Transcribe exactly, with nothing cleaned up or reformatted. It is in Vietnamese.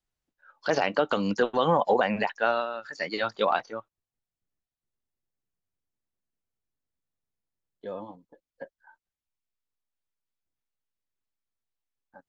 Khách sạn có cần tư vấn không? Ủa bạn đặt ờ, khách sạn chưa? Chưa ở chưa? Chưa đúng không?